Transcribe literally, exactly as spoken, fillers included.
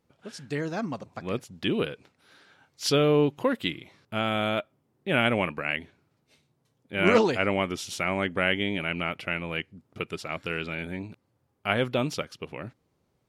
Let's dare that motherfucker. Let's do it. So, Corky, uh, you know, I don't want to brag. You know, really? I don't want this to sound like bragging, and I'm not trying to, like, put this out there as anything. I have done sex before.